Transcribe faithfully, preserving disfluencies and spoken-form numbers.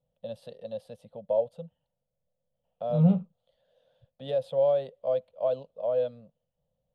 in a in a city called Bolton. Um, mm-hmm. But yeah, so I I I I um